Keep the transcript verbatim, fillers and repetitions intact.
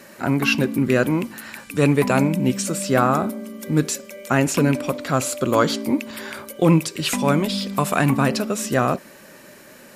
angeschnitten werden, werden wir dann nächstes Jahr mit einzelnen Podcasts beleuchten. Und ich freue mich auf ein weiteres Jahr.